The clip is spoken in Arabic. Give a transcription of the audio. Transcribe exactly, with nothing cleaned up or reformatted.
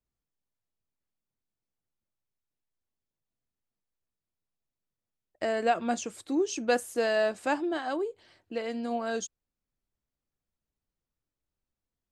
آه لا ما شفتوش، بس آه فاهمة قوي. لانه